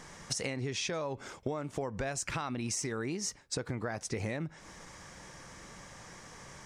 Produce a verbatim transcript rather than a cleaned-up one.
and his show won for Best Comedy Series, so congrats to him.